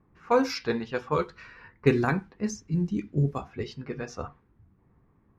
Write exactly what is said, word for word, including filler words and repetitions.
vollständig erfolgt, gelangt es in die Oberflächengewässer.